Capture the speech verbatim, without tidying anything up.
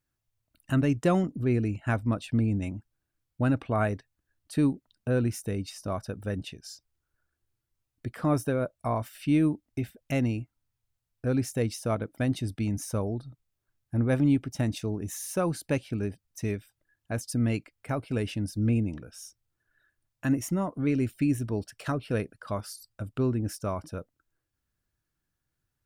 and they don't really have much meaning when applied to early stage startup ventures, because there are few, if any, early stage startup ventures being sold, and revenue potential is so speculative as to make calculations meaningless. And it's not really feasible to calculate the cost of building a startup